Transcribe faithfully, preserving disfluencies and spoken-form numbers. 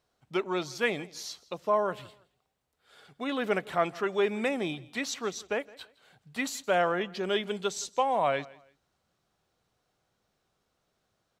that resents authority. We live in a country where many disrespect, disparage, and even despise